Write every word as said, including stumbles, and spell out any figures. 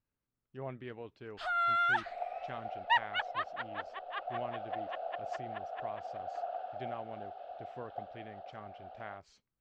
You want to be able to complete challenging tasks with ease. You want it to be a seamless process. You do not want to defer completing challenging tasks.